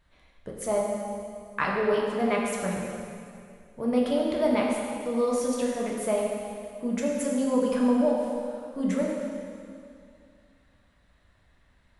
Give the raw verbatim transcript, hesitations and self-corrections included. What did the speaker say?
but said, "I will wait for the next spring." When they came to the next, the little sister heard it say, "Who drinks of me will become a wolf. Who drink